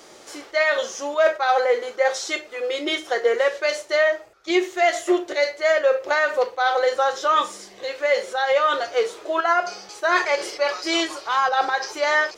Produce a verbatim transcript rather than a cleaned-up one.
Joué par le leadership du ministre de l'E P S T qui fait sous-traiter le preuve par les agences privées Zion et Schoolab sans expertise en la matière